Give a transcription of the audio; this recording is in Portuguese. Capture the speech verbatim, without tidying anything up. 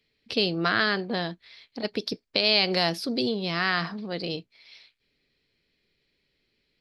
Queimada, era pique-pega, subir em árvore.